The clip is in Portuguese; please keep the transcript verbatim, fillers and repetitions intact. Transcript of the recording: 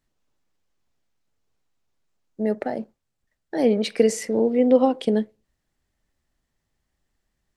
Meu pai. Ah, a gente cresceu ouvindo rock, né?